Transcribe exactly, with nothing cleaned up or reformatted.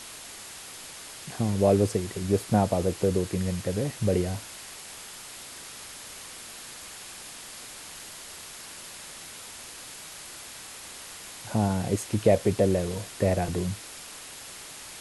हाँ वॉल्वो सही रहेगी, जिसमें आप आ सकते हो दो तीन घंटे पे बढ़िया। हाँ इसकी कैपिटल है वो देहरादून।